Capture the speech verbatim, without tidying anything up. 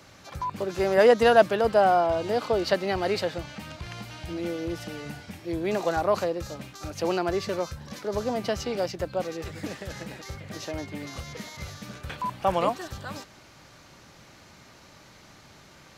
Porque me había tirado la pelota lejos y ya tenía amarilla yo. Y vino con la roja directo, la segunda amarilla y roja. ¿Pero por qué me eché así, cabecita de perro? Y ya me tiré. ¿Estamos, no? ¿Estamos?